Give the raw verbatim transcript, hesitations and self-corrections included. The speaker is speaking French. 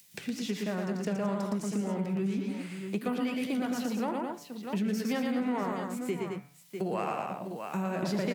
plus j'ai fait un doctorat en trente-six mois en biologie. Et quand je l'ai écrit noir sur blanc, je me souviens du moment, hein, c'était waouh, wow, j'ai fait